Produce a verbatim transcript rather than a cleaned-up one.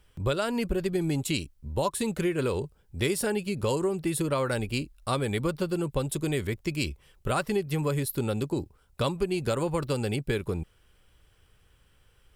బలాన్ని ప్రతిబింబించి, బాక్సింగ్ క్రీడలో దేశానికి గౌరవం తీసుకురావడానికి ఆమె నిబద్ధతను పంచుకునే వ్యక్తికి ప్రాతినిధ్యం వహిస్తున్నందుకు కంపెనీ గర్వపడుతోందని పేర్కొంది.